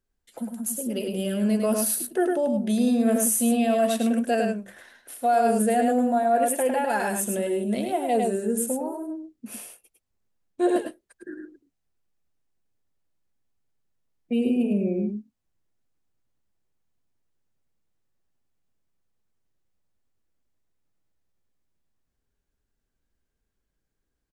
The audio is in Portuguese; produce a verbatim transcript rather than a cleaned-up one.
Qual é o segredo? E é um negócio super bobinho, assim, ela achando que tá fazendo o maior estardalhaço, né? E nem é, às vezes é só. Sim.